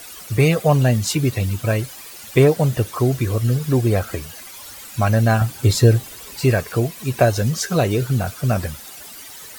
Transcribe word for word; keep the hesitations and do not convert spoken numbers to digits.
बे online सिबिथायनिफ्राय बे अनथोबखौ बिहरनो लुगैयाखै, मानोना बिसोर जिरादखौ इटाजों सोलायो होनना खोनादों।